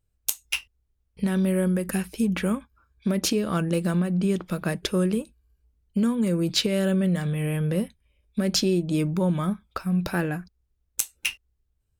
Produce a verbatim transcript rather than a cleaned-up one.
Namirembe Cathedral ma tye ot lega madit pa katoli nongo i wi cere me Namirembe ma tye idye boma Kampala.